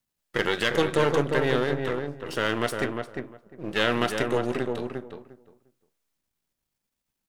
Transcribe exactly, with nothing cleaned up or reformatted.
Pero ya con todo el contenido dentro. O sea, el mástil, ya el mástico burrito.